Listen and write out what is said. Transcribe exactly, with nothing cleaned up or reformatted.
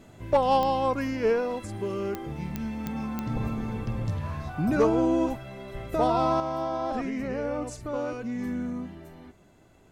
Nobody else but you. Nobody else but you.